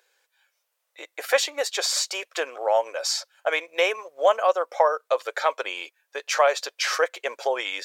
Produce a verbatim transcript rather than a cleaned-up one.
Fishing is just steeped in wrongness. I mean, name one other part of the company that tries to trick employees